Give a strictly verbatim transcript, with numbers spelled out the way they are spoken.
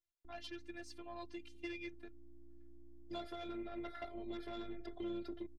عشرة ناس في مناطق كتيرة جدا. ما فعلا عندك حق والله، فعلا انت كل اللي انت بتقوله